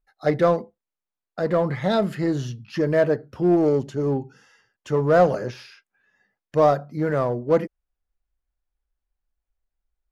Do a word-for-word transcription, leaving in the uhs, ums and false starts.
I don't I don't have his genetic pool to to relish, but you know what